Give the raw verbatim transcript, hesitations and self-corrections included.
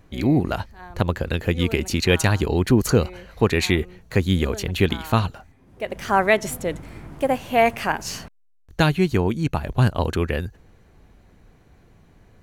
遗物了，他们可能可以给汽车加油注册，或者是可以有钱去理发了。Get the car registered, get a haircut. 大约有一百万澳洲人